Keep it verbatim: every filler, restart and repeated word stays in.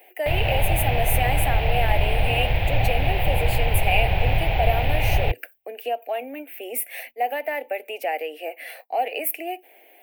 कई ऐसी समस्याएं सामने आ रही हैं जो जनरल फिजिशियंस हैं उनके परामर्श शुल्क उनकी अपॉइंटमेंट फीस लगातार बढ़ती जा रही है और इसलिए